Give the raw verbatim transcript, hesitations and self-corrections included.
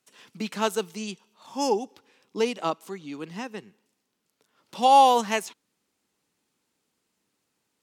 because of the hope laid up for you in heaven. Paul has